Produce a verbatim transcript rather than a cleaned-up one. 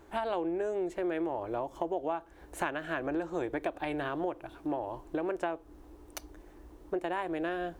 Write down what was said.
ถ้าเรานึ่งใช่ไหมหมอแล้วเขาบอกว่าสารอาหารมันระเหยไปกับไอ้น้ำหมดอะหมอแล้วมันจะมันจะได้ไหมนะ